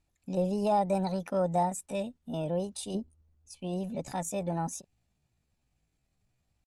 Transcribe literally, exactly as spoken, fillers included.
Les villas d'Enrico d'Aste et Ricci suivent le tracé de l'ancien.